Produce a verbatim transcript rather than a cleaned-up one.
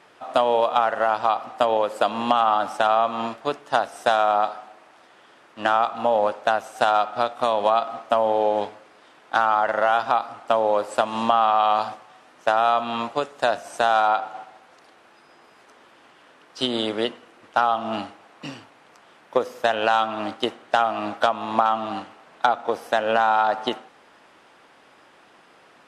โตอะระหะโตสัมมาสัมพุทธัสสะนะโมตัสสะภะคะวะโตอะระหะโตสัมมาสัมพุทธัสสะชีวิตตังกุศลังจิตตังกัมมังอกุศลาจิต